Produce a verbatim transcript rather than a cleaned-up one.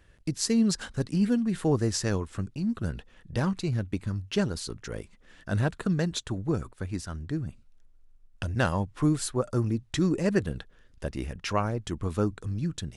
It seems that even before they sailed from England, Doughty had become jealous of Drake and had commenced to work for his undoing. And now proofs were only too evident that he had tried to provoke a mutiny.